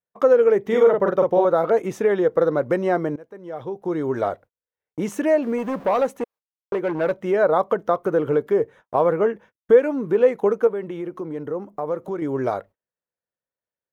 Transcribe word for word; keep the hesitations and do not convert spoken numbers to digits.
தாக்குதல்களை தீவிரப்படுத்தப் போவதாக இஸ்ரேலிய பிரதமர் பென்யாமின் நெத்தன்யாஹூ கூறியுள்ளார். இஸ்ரேல் மீது பாலஸ்தீனியர்கள் நடத்திய ராக்கெட் தாக்குதல்களுக்கு அவர்கள் பெரும் விலை கொடுக்க வேண்டியிருக்கும் என்றும் அவர் கூறியுள்ளார்.